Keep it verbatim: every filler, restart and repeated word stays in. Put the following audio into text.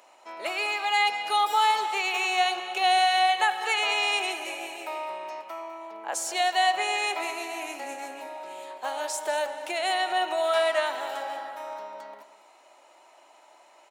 Libre como el día en que nací, así he de vivir hasta que me muera.